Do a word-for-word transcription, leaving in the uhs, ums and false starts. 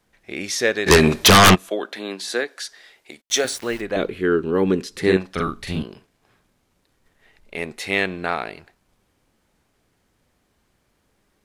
He said it in John fourteen six. He just laid it out here in Romans ten thirteen and ten nine.